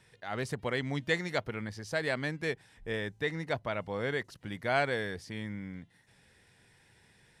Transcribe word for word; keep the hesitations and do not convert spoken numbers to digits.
a veces por ahí muy técnicas, pero necesariamente eh, técnicas para poder explicar eh, sin...